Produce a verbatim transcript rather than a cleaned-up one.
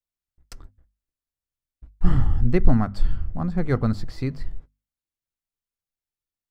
Diplomat. Wonder how you're gonna succeed.